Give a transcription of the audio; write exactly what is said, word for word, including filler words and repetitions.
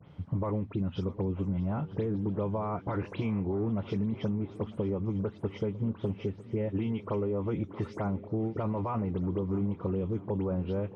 warunki naszego porozumienia, to jest budowa parkingu na siedemdziesiąt miejsc postojowych w bezpośrednim sąsiedztwie linii kolejowej i przystanku planowanej do budowy linii kolejowej Podłęże